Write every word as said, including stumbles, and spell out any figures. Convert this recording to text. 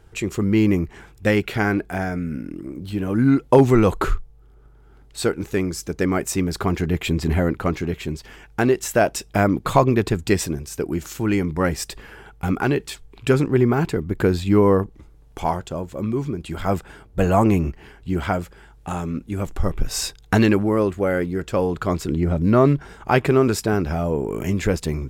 searching for meaning, they can, um, you know, l- overlook certain things that they might seem as contradictions, inherent contradictions. And it's that um, cognitive dissonance that we've fully embraced. Um, and it doesn't really matter because you're part of a movement. You have belonging. You have um, you have purpose. And in a world where you're told constantly you have none, I can understand how interesting